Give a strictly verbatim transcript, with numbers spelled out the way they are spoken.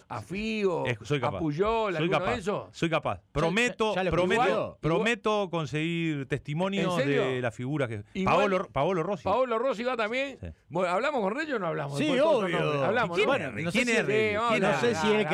a Figo, eh, soy capaz. a Puyol, soy capaz. de eso? Soy capaz. Prometo, ya, ya prometo, igual, prometo igual. conseguir testimonios de la figura que Paolo, Paolo Rossi. Paolo Rossi va también. Sí. Bueno, ¿hablamos con Reyes o no hablamos? Sí, obvio. Hablamos. ¿Quién, ¿no? bueno, no ¿Quién es Reyes? No sé si es